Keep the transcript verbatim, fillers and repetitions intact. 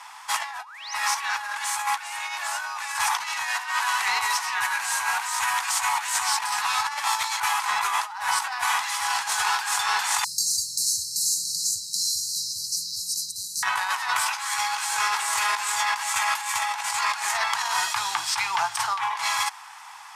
You I told